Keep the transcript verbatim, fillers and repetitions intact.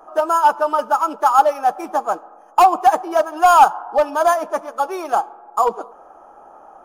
السماء كما زعمت علينا كسفا، أو تأتي بالله والملائكة قبيلا، أو